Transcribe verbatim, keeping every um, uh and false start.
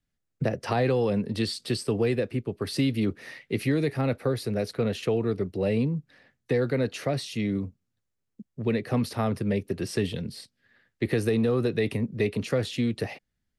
that title and just, just the way that people perceive you, if you're the kind of person that's going to shoulder the blame, they're going to trust you when it comes time to make the decisions, because they know that they can, they can trust you to